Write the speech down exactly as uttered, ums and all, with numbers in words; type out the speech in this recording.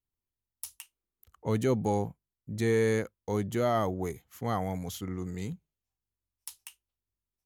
Ọjọ́bọ̀ jẹ́ ọjọ́ ààwẹ̀ fún àwọn Mùsùlùmí.